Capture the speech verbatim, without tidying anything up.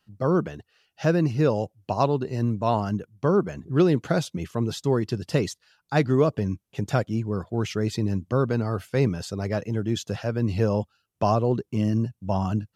bourbon, Heaven Hill bottled in bond bourbon. It really impressed me from the story to the taste. I grew up in Kentucky where horse racing and bourbon are famous, and I got introduced to Heaven Hill bottled in bond